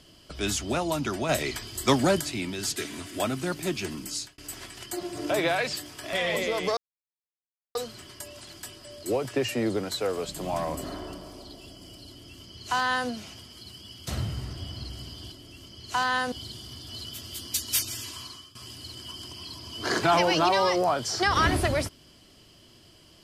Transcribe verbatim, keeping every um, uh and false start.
Is well underway. The red team is sting one of their pigeons. Hey guys. Hey. What's up, brother? What dish are you going to serve us tomorrow? Um. Um. Not, okay, wait, not all at once. No, honestly, we're.